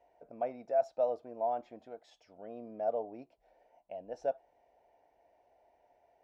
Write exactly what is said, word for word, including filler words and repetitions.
With the mighty Decibel as we launch into Extreme Metal Week, and this episode